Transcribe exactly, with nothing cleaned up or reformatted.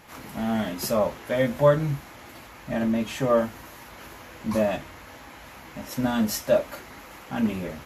Alright, so very important. You gotta make sure that it's not stuck under here.